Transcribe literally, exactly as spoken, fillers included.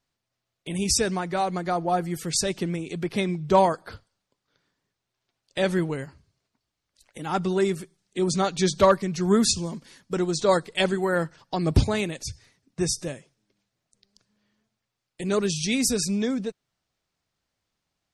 And he said, my God, my God, why have you forsaken me? It became dark everywhere. And I believe it was not just dark in Jerusalem, but it was dark everywhere on the planet this day. And notice Jesus knew that